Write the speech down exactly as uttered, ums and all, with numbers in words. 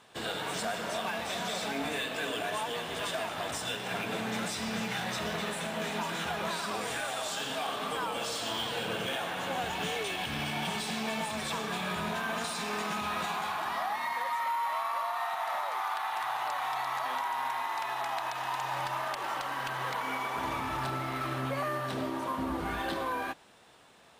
山音乐对我来说就像好吃的糖果，释放我的十一的能量。